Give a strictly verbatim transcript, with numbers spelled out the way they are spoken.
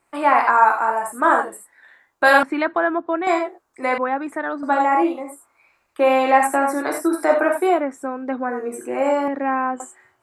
a, a las madres. Pero sí le podemos poner, le voy a avisar a los bailarines que las canciones que usted prefiere son de Juan Luis Guerra,